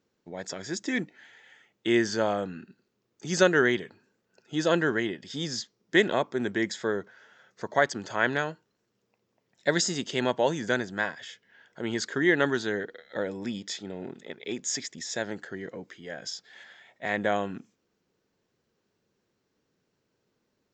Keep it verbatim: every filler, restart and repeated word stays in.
White Sox. This dude is um he's underrated. He's underrated. He's been up in the bigs for for quite some time now. Ever since he came up, all he's done is mash. I mean, his career numbers are, are elite, you know, an eight sixty-seven career O P S. And um